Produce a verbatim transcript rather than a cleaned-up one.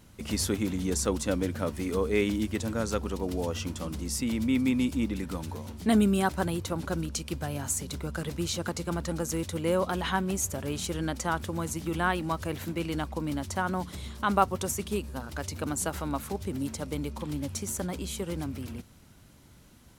Kiswahili ya Sauti ya Amerika V O A ikitangaza kutoka Washington D C. Mimi ni Idi Ligongo na mimi hapa naitwa Mkamiti Kibayasi, tukiwakaribisha katika matangazo yetu leo Alhamis tarehe ishirini na tatu mwezi Julai mwaka elfu mbili na kumi na tano, ambapo tusikika katika masafa mafupi mita bendi kumi na tisa na ishirini na mbili.